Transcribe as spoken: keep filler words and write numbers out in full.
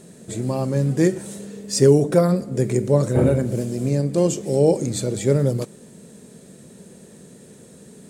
Aproximadamente se buscan de que puedan generar emprendimientos o inserción en el mercado.